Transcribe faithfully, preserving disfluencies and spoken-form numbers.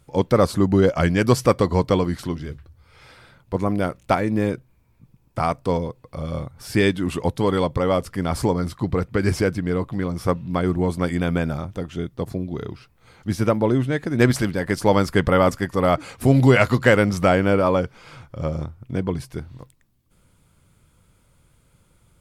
odteraz sľubuje aj nedostatok hotelových služieb. Podľa mňa tajne táto uh, sieť už otvorila prevádzky na Slovensku pred päťdesiatimi rokmi, len sa majú rôzne iné mená, takže to funguje už. Vy ste tam boli už niekedy? Nemyslím v nejakej slovenskej prevádzke, ktorá funguje ako Karen's Diner, ale uh, neboli ste. No.